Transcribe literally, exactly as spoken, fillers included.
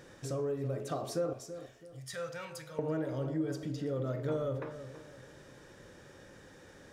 It's already like top seller. You tell them to go run it on U S P T O dot gov.